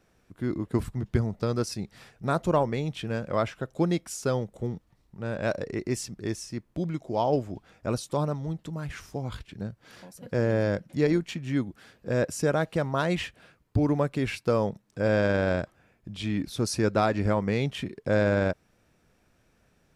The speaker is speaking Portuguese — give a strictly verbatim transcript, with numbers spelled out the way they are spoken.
o que, o que eu fico me perguntando, assim, naturalmente, né, eu acho que a conexão com, né, esse, esse público-alvo, ela se torna muito mais forte, né? Com certeza. É, e aí eu te digo, é, será que é mais por uma questão é, de sociedade realmente, é,